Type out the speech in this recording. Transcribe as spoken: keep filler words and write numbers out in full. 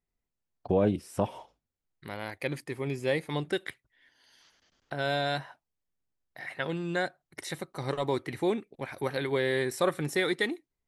كويس، صح. ما انا هتكلم في التليفون ازاي فمنطقي. آه احنا قلنا اكتشاف الكهرباء والتليفون والح- والح- والثوره الفرنسيه وايه تاني؟